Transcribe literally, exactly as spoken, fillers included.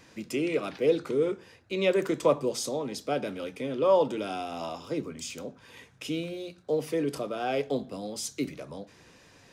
Il rappelle qu'il n'y avait que trois pour cent, n'est-ce pas, d'Américains lors de la Révolution qui ont fait le travail, on pense évidemment,